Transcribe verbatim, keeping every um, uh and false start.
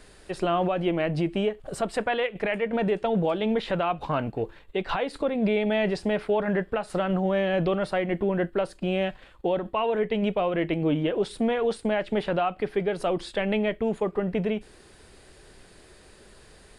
इस्लामाबाद ये मैच जीती है। सबसे पहले क्रेडिट मैं देता हूँ बॉलिंग में शादाब खान को। एक हाई स्कोरिंग गेम है जिसमें चार सौ प्लस रन हुए हैं, दोनों साइड ने दो सौ प्लस किए हैं और पावर हिटिंग ही पावर हिटिंग हुई है। उसमें उस मैच में शादाब के फिगर्स आउटस्टैंडिंग है, टू फॉर ट्वेंटी थ्री